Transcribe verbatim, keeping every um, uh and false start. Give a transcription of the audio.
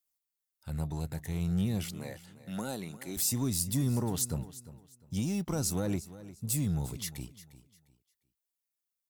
Она была такая нежная, маленькая, всего с дюйм ростом. Ее и прозвали Дюймовочкой.